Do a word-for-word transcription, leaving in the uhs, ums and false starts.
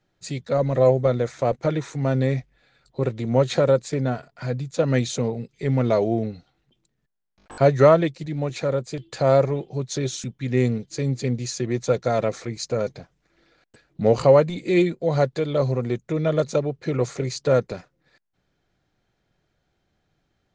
tsi ka morao ba lefapha le fumane hore dimotjhara tsena ha di tsamaisong e molaong. Ha jwale ke dimotjhara tse tharo ho tse supileng tse ntseng di sebetsa ka hara Freistata. Mokga wa di-A o hatella hore letona la tsa bophelo Freistata